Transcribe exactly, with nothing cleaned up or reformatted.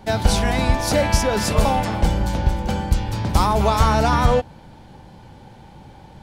The train takes us home. Our wild